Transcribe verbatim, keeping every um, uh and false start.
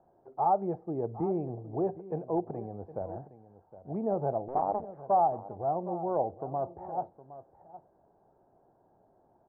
obviously a being with an opening in the center. We know that a lot of tribes around the world from our past